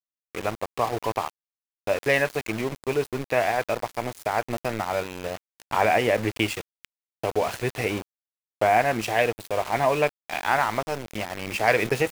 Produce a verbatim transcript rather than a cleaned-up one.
لم تقطعه قطعا، فتلاقي نفسك اليوم خلص وانت قاعد اربع خمس ساعات مثلا على على اي ابلكيشن. طب واخرتها ايه؟ فانا مش عارف الصراحه. انا هقول لك انا عامه يعني مش عارف انت شايف